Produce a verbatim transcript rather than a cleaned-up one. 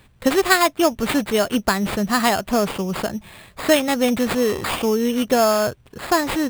可是它又不是只有一般生，它还有特殊生，所以那边就是属于一个算是